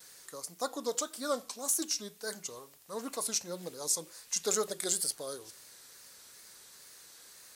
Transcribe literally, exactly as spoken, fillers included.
kasno. Tako da čak i jedan klasični tehničar, ne može biti klasični od mene, ja sam čitav život neke žice spajao.